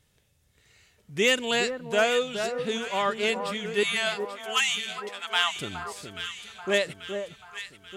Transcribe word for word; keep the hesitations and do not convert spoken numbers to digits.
Then let those who are in Judea flee to the mountains. Let